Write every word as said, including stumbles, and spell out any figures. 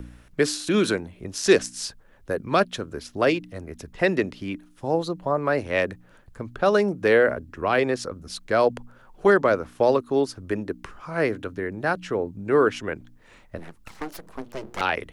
Miss Susan insists that much of this light and its attendant heat falls upon my head, compelling there a dryness of the scalp, whereby the follicles have been deprived of their natural nourishment and have consequently died.